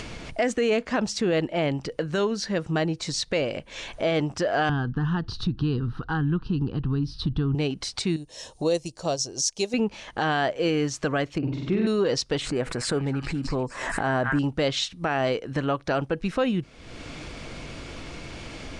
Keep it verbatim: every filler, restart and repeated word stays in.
As the year comes to an end, those who have money to spare and uh, the heart to give are looking at ways to donate to worthy causes. Giving uh, is the right thing to do, especially after so many people uh, being bashed by the lockdown. But before you